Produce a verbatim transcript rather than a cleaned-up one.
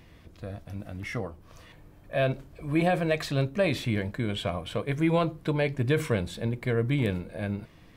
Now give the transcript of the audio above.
and, and the shore. And we have an excellent place here in Curaçao. So if we want to make the difference in the Caribbean and